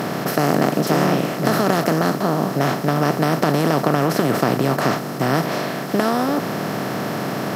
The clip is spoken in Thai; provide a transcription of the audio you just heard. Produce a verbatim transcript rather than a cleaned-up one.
แฟนแหละใช่ถ้าเขารักกันมากพอนะน้องรัฐนะตอนนี้เรากำลังรู้สึกอยู่ฝ่ายเดียวค่ะนะน้อง